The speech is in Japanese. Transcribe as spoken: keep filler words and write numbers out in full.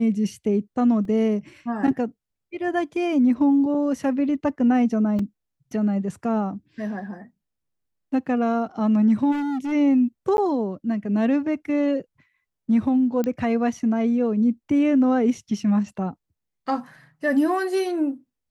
メージしていったので、はい。なんかできるだけ日本語を喋りたくないじゃないじゃないですか。はいはいはい。だからあの日本人となんかなるべく日本語で会話しないようにっていうのは意識しました。あ、じゃあ日本人